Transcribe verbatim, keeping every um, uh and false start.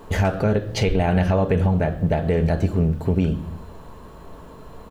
ครับก็เช็คแล้วนะครับว่าเป็นห้องแบบแบบเดิมตามที่คุณคุณผู้หญิง